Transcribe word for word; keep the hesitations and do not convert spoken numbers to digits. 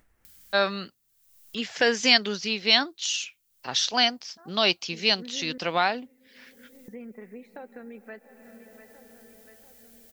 Um, e fazendo os eventos, está excelente, noite, eventos e o trabalho. De entrevista ao teu amigo vai